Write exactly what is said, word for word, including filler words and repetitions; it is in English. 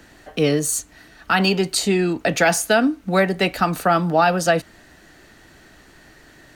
is I needed to address them. Where did they come from? Why was I